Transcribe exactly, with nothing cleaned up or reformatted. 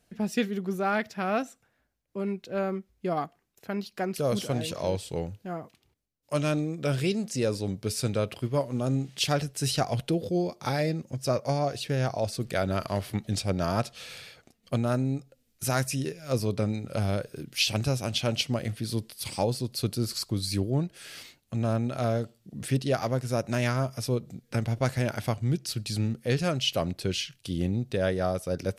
passiert, wie du gesagt hast. Und ähm, ja, fand ich ganz ja, gut. Ja, das fand eigentlich. ich auch so. Ja. Und dann, dann reden sie ja so ein bisschen darüber und dann schaltet sich ja auch Doro ein und sagt, oh, ich wäre ja auch so gerne auf dem Internat. Und dann sagt sie, also dann äh, stand das anscheinend schon mal irgendwie so zu Hause zur Diskussion. Und dann äh, wird ihr aber gesagt, naja, also dein Papa kann ja einfach mit zu diesem Elternstammtisch gehen, der ja seit, Let-